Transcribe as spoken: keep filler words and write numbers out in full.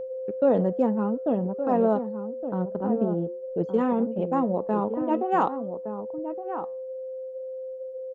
个人的健康、个人的快乐，嗯、呃，可能比有其他人陪伴我要更加重要。